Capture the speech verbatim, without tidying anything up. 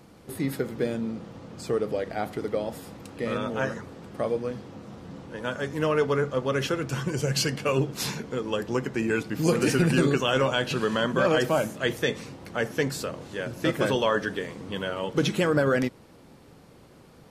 Thief have been sort of like after the golf game, uh, I, probably. I, you know what? I, what, I, what I should have done is actually go, uh, like, look at the years before look this interview because I don't actually remember. No, that's I, fine. I think, I think so. Yeah, Thief okay. was a larger game, you know. But you can't remember any.